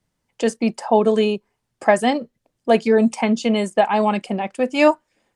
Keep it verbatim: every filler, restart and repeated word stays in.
just be totally present. Like your intention is that I want to connect with you.